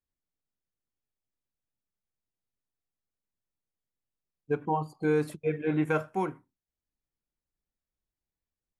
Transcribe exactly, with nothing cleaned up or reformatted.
Je pense que tu aimes le Liverpool.